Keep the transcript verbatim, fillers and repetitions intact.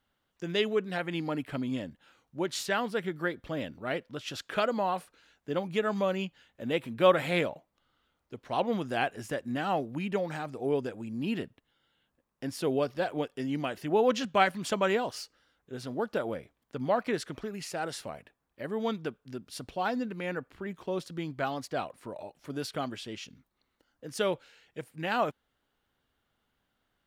then they wouldn't have any money coming in, which sounds like a great plan, right? Let's just cut them off. They don't get our money, and they can go to hell. The problem with that is that now we don't have the oil that we needed. And so what that, what, and you might think, well, we'll just buy from somebody else. It doesn't work that way. The market is completely satisfied. Everyone, the, the supply and the demand are pretty close to being balanced out for all, for this conversation. And so if now, if